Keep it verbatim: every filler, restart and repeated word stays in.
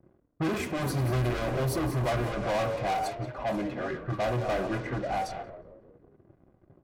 British Voices Radio also provided a broadcast with commentary provided by Richard Asser.